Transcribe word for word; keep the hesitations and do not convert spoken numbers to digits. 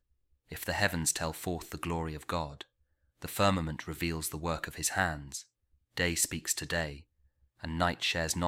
If the heavens tell forth the glory of God, the firmament reveals the work of his hands, day speaks to day, and night shares not